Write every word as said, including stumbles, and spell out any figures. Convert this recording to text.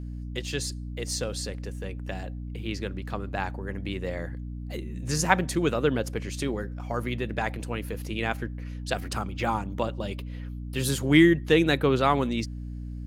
it's just, it's so sick to think that he's going to be coming back. We're going to be there. This has happened too with other Mets pitchers too, where Harvey did it back in twenty fifteen after, it was after Tommy John. But like, there's this weird thing that goes on when these